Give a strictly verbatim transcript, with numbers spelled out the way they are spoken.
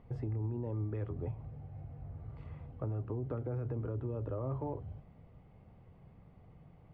se ilumina en verde. Cuando el producto alcanza temperatura de trabajo,